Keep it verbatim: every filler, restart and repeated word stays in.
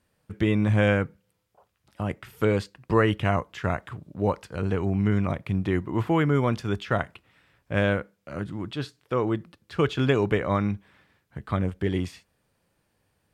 been her like first breakout track, What a Little Moonlight Can Do. But before we move on to the track, uh, I just thought we'd touch a little bit on kind of Billy's